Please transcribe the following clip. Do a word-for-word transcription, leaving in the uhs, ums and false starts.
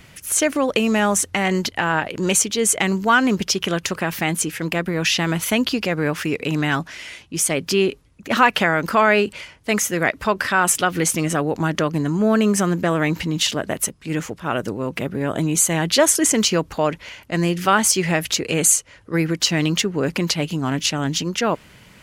Several emails and uh, messages, and one in particular took our fancy from Gabrielle Shammer. Thank you, Gabrielle, for your email. You say, Dear, hi, Caro and Corey. Thanks for the great podcast. Love listening as I walk my dog in the mornings on the Bellarine Peninsula. That's a beautiful part of the world, Gabrielle. And you say, I just listened to your pod and the advice you have to S re returning to work and taking on a challenging job.